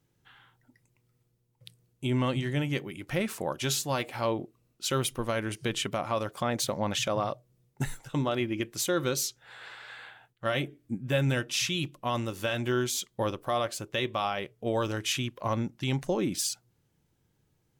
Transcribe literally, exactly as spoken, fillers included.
you know, you're going to get what you pay for. Just like how service providers bitch about how their clients don't want to shell out the money to get the service, right? Then they're cheap on the vendors or the products that they buy, or they're cheap on the employees.